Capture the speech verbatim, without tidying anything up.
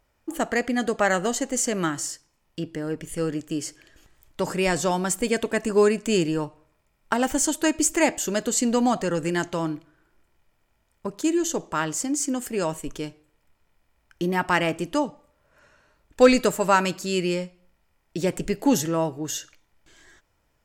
«Θα πρέπει να το παραδώσετε σε μας», είπε ο επιθεωρητής. «Το χρειαζόμαστε για το κατηγορητήριο, αλλά θα σας το επιστρέψουμε το συντομότερο δυνατόν». Ο κύριος ο Πάλσεν συνοφριώθηκε. «Είναι απαραίτητο?» «Πολύ το φοβάμαι, κύριε, για τυπικούς λόγους».